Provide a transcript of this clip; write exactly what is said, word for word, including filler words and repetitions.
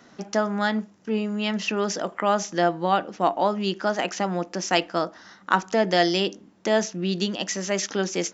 Entitlement premiums rose across the board for all vehicles except motorcycle after the latest bidding exercise closed yesterday